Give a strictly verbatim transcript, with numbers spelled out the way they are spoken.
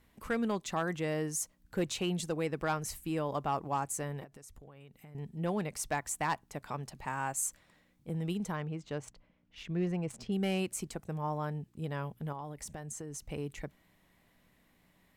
criminal charges could change the way the Browns feel about Watson at this point, and no one expects that to come to pass. In the meantime, he's just schmoozing his teammates. He took them all on, you know, an all expenses paid trip.